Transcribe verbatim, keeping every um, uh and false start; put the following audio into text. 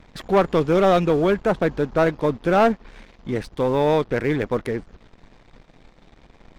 cuartos de hora dando vueltas para intentar encontrar, y es todo terrible porque